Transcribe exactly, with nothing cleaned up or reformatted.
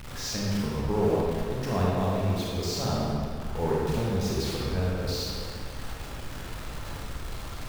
Sent from abroad, dry bargains for the sun, or atonesis for the purpose.